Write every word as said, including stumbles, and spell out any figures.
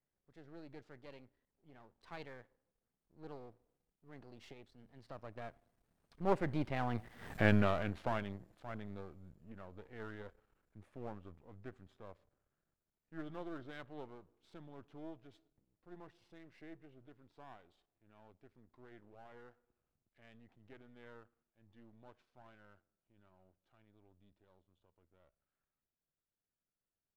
which is really good for getting, you know, tighter little wrinkly shapes and, and stuff like that. More for detailing. And uh, and finding finding the you know the area and forms of, of different stuff. Here's another example of a similar tool, just pretty much the same shape, just a different size. You know, a different grade wire, and you can get in there and do much finer, you know, tiny little details and stuff like that.